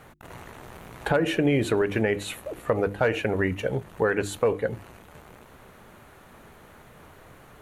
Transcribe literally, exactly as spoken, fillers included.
Taishanese originates from the Taishan region, where it is spoken.